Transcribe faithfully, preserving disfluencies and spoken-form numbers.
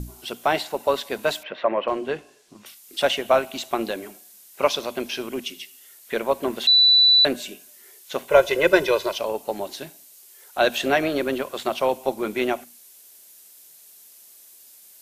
że państwo polskie wesprze samorządy w czasie walki z pandemią. Proszę zatem przywrócić pierwotną wysokość subwencji, co wprawdzie nie będzie oznaczało pomocy, ale przynajmniej nie będzie oznaczało pogłębienia